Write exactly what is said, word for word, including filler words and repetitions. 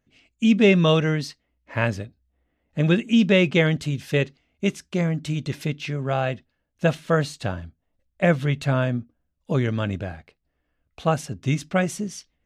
eBay Motors has it. And with eBay Guaranteed Fit, it's guaranteed to fit your ride the first time, every time, or your money back. Plus, at these prices,